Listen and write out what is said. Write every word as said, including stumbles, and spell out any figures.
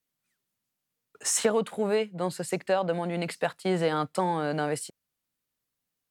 s'y retrouver dans ce secteur demande une expertise et un temps, heu, d'investi